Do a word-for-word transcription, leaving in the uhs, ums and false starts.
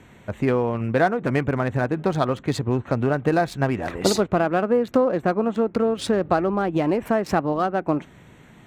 verano y también permanecen atentos a los que se produzcan durante las Navidades. Bueno, pues para hablar de esto está con nosotros eh, Paloma Llaneza, es abogada con